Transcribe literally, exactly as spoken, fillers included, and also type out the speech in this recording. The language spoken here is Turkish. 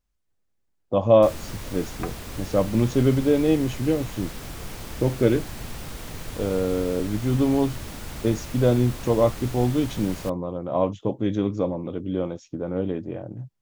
Daha stresli. Mesela bunun sebebi de neymiş biliyor musun? Çok garip. Ee, vücudumuz eskiden çok aktif olduğu için insanlar hani avcı toplayıcılık zamanları biliyorsun eskiden öyleydi yani.